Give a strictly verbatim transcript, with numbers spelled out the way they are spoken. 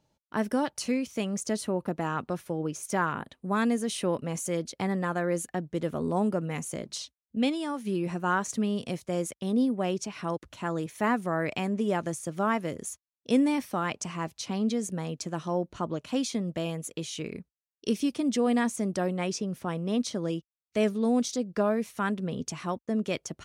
I've got two things to talk about before we start. One is a short message and another is a bit of a longer message. Many of you have asked me if there's any way to help Kelly Favreau and the other survivors in their fight to have changes made to the whole publication bans issue. If you can join us in donating financially, they've launched a GoFundMe to help them get to